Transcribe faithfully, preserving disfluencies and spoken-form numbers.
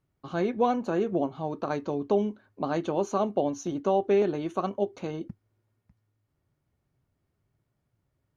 喺灣仔皇后大道東買咗三磅士多啤梨返屋企